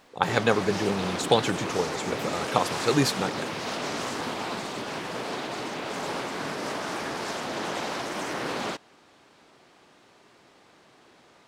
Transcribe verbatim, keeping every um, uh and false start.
I have never been doing any sponsored tutorials with uh, Cosmos, at least not yet.